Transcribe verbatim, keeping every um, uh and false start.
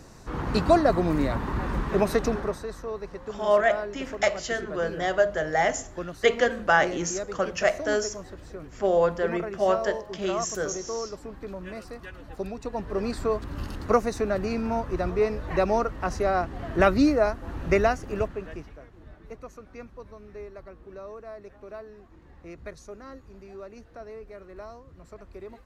Y con la comunidad. Corrective action were nevertheless taken by its contractors for the reported cases. Con mucho compromiso, profesionalismo y también de amor hacia la vida de las y los penquistas. Estos son tiempos donde la calculadora electoral eh, personal, individualista debe quedar de lado. Nosotros queremos